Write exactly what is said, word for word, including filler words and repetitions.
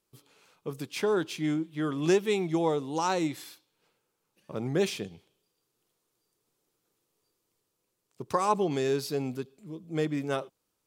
of the church, you, you're living your life on mission. The problem is, and the, maybe not